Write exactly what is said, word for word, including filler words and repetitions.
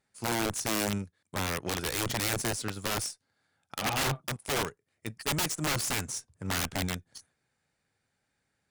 fluencing our, what is it, ancient ancestors of us. I'm, uh-huh. I'm for it. it. It makes the most sense, in my opinion.